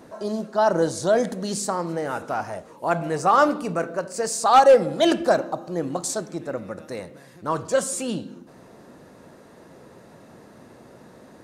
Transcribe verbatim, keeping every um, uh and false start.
इनका रिजल्ट भी सामने आता है और निज़ाम की बरकत से सारे मिलकर अपने मकसद की तरफ बढ़ते हैं। Now just see